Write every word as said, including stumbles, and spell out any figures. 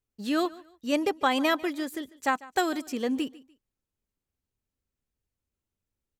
യ്യോ, എന്റെ പൈനാപ്പിൾ ജ്യൂസിൽ ചത്ത ഒരു ചിലന്തി.